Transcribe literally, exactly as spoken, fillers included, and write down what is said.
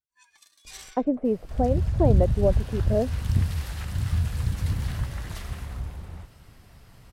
I can see it's plain as plain that you want to keep her.